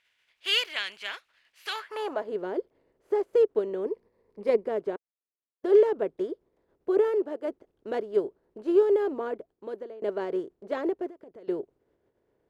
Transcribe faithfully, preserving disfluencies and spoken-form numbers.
Here Ranjha, Sohni Mahiwal, Shashi Punnun, జగ్గాజా, Dulla Bhatti, Pooran Bhagat మరియు జియోనా mod మొదలైన వారి జానపద కథలు.